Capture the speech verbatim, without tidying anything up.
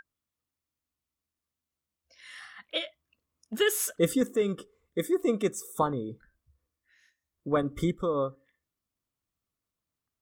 It, this if you think if you think it's funny when people